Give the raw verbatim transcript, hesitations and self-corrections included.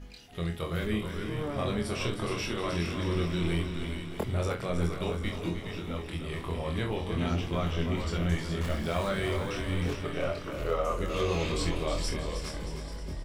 Kto mi to verí, ale my sa všetko rozširovanie vždy urobili na základe dopytu niekoho. Nebol to náš tlak, že my chceme ísť niekam ďalej, či vypadalo do situácie.